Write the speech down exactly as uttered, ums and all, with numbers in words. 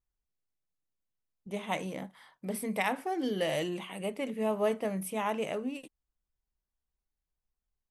دي حقيقة. بس انت عارفة ال- الحاجات اللي فيها فيتامين سي عالي قوي،